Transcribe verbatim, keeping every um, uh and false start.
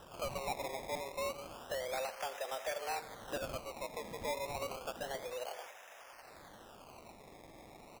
de la lactancia materna de los equipos físicos de una alimentación equilibrada.